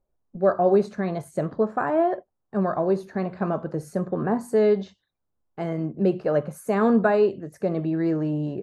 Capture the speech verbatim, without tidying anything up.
we're always trying to simplify it, and we're always trying to come up with a simple message and make it like a sound bite that's going to be really